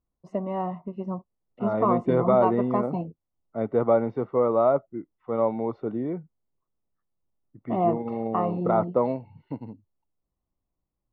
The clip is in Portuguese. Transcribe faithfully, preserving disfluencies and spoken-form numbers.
Essa é a minha refeição Aí no principal, assim, não dá pra ficar intervalinho, sem. aí no intervalinho você foi lá, pe- foi no almoço ali e pediu É, um aí, pratão.